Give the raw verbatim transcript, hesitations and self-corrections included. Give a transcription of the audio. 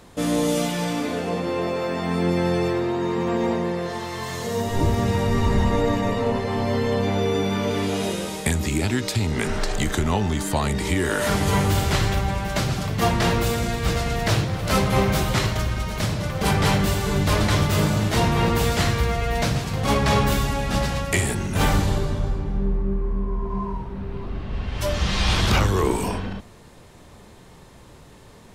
And the entertainment you can only find here.